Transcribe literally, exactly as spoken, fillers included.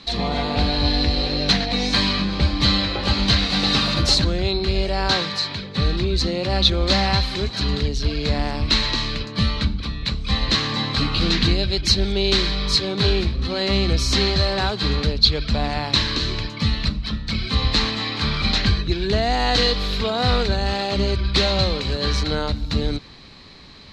twice. And swing it out and use it as your aphrodisiac. You can give it to me, to me, plain to see that I'll give it you back. You let it flow, let it go, there's nothing